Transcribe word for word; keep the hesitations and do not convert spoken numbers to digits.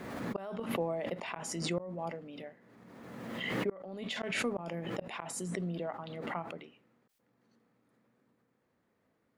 well before it passes your water meter. You are only charged for water that passes the meter on your property.